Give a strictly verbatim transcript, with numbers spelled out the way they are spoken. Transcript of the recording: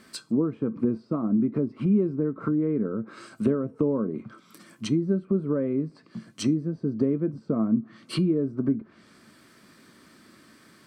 worship this Son because he is their creator, their authority. Jesus was raised. Jesus is David's son. He is the big.